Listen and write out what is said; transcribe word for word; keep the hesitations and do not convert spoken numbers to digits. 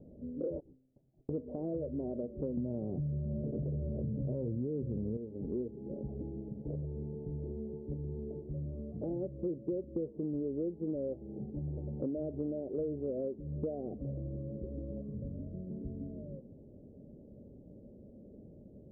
The pilot model from, uh, oh, years and years and years ago. I actually did this in the original Imagine That Laser Art shop.